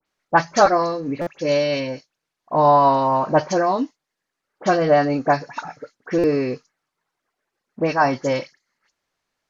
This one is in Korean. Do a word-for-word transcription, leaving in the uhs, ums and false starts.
나처럼 이렇게 어 나처럼 전에 나는 그러니까 그 내가 이제